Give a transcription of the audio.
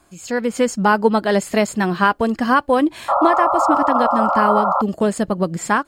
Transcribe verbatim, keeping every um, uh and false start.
services bago mag alas tres ng hapon kahapon matapos makatanggap ng tawag tungkol sa pagbagsak